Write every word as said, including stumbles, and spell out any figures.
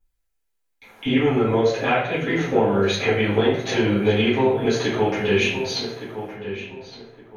Even the most active reformers can be linked to medieval mystical traditions.